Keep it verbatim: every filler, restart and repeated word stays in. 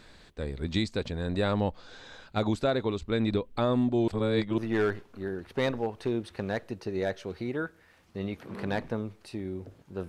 Dai regista ce ne andiamo a gustare con lo splendido Ambu. Your, your expandable tubes connected to the actual heater, then you can connect them to the